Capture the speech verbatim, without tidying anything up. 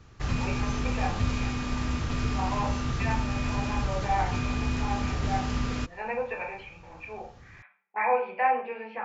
那个嘴巴就停不住，然后一旦就是想